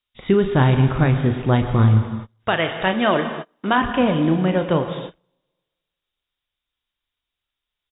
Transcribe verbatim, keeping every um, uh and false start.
Suicide and Crisis Lifeline. Para español, marque el número dos.